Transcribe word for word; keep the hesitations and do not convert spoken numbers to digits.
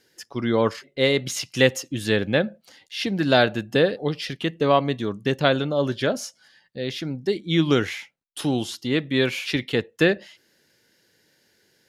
kuruyor e-bisiklet üzerine. Şimdilerde de o şirket devam ediyor. Detaylarını alacağız. E, şimdi de Euler Tools diye bir şirkette